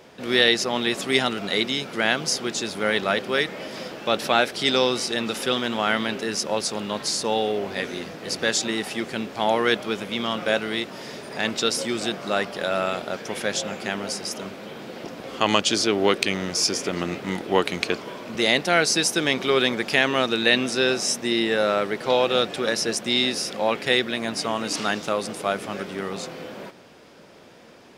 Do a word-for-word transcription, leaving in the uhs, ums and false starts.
Weighs only three hundred eighty grams, which is very lightweight, but five kilos in the film environment is also not so heavy, especially if you can power it with a V-mount battery and just use it like a, a professional camera system. How much is a working system and working kit? The entire system, including the camera, the lenses, the uh, recorder, two S S Ds, all cabling and so on, is nine thousand five hundred euros.